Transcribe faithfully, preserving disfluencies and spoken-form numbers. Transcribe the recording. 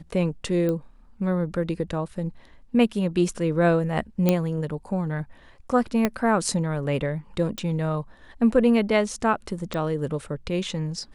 Think too, murmured Bertie Godolphin, making a beastly row in that nailing little corner, collecting a crowd sooner or later, don't you know, and putting a dead stop to the jolly little flirtations.